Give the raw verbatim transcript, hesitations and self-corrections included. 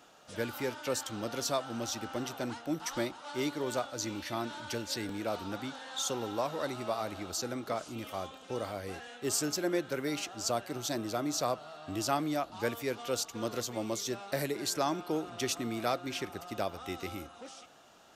Welfare trust मदरसा व मस्जिद पंजतन पुंछ में एक रोज़ा अज़ीमुशान जलसे मीलादुन्नबी सल्लल्लाहु अलैहि व आलिहि वसल्लम का इनेकाद हो रहा है। इस सिलसिले में दरवेश जाकिर हुसैन निज़ामी साहब निज़ामिया वेलफेयर ट्रस्ट मदरसा व मस्जिद अहले इस्लाम को जश्न मीलाद में शिरकत की दावत देते हैं।